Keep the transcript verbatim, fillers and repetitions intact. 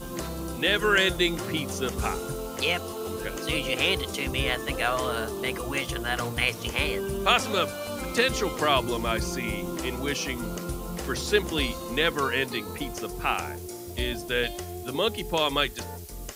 Never-ending pizza pie. Yep. Okay. As soon as you hand it to me, I think I'll uh, make a wish on that old nasty hand. Possum, a potential problem I see in wishing for simply never-ending pizza pie is that the monkey paw might just